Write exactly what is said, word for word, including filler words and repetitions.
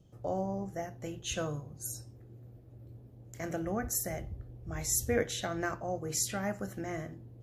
all that they chose. And the Lord said, My spirit shall not always strive with man,